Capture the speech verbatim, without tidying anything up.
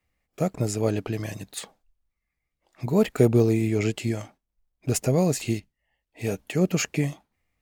Так называли племянницу. Горькое было ее житье. Доставалось ей и от тетушки,